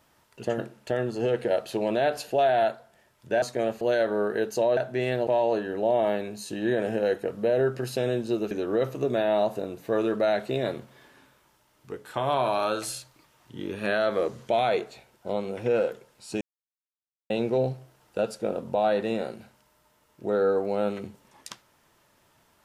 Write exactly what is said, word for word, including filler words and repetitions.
turn, turns the hook up. So when that's flat, that's going to flavor. It's all that being to follow your line, so you're going to hook a better percentage of the, the roof of the mouth and further back in, because you have a bite on the hook. See the angle? That's going to bite in. Where when